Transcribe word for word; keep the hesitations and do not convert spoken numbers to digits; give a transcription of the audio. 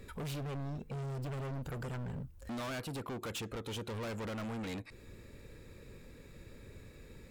oživení divadelním programem. No, já ti děkuju, Kači, protože tohle je voda na můj mlýn.